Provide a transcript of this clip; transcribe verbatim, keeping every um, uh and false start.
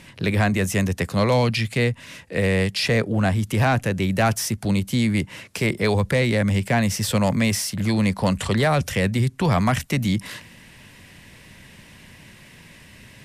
le grandi aziende tecnologiche, eh, c'è una ritirata dei dazi punitivi che europei e americani si sono messi gli uni contro gli altri. Addirittura martedì